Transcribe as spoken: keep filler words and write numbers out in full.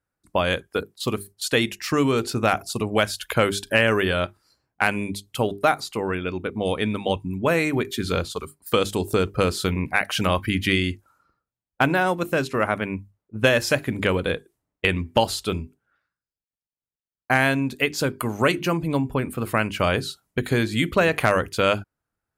by it that sort of stayed truer to that sort of West Coast area and told that story a little bit more in the modern way, which is a sort of first or third person action R P G. And now Bethesda are having their second go at it in Boston. And it's a great jumping on point for the franchise because you play a character